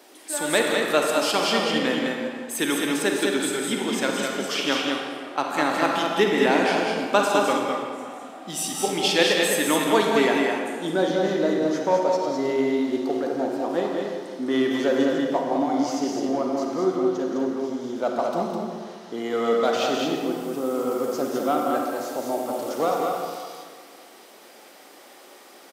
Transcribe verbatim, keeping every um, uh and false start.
Son maître va s'en charger lui-même. C'est le concept de ce libre-service pour chiens. Après un rapide démêlage, on passe au bain. Ici, pour Michel, c'est l'endroit idéal. Imaginez, là, il ne bouge pas parce qu'il est, il est complètement fermé, mais vous avez vu par moment, il s'ébroue un petit peu, donc il y a de l'eau qui va partout. Et euh, bah, chez vous, votre, euh, votre salle de bain, vous la transformez en pataugeoire.